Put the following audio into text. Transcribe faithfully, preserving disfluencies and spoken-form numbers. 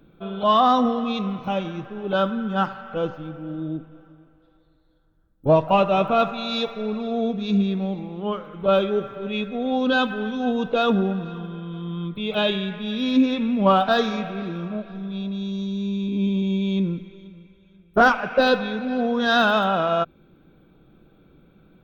الله من حيث لم يحتسبوا وقذف في قلوبهم الرعب يخربون بيوتهم بأيديهم وأيدي المؤمنين فاعتبروا يا